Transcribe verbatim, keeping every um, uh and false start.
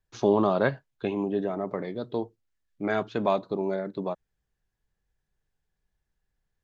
Phone आ रहा है, कहीं मुझे जाना पड़ेगा, तो मैं आपसे बात करूंगा यार दोबारा।